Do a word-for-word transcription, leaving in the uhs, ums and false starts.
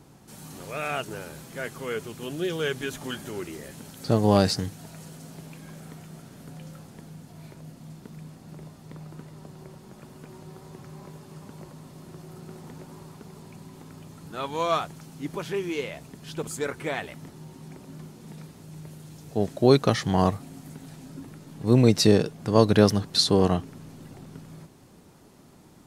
Ладно, какое тут унылое бескультурье. Согласен. Ну вот, и поживее, чтоб сверкали. Какой кошмар. Вымойте два грязных писсуара.